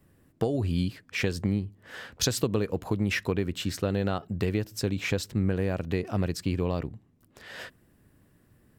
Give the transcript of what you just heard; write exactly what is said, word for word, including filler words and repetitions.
Pouhých šest dní. Přesto byly obchodní škody vyčísleny na devět celá šest miliardy amerických dolarů.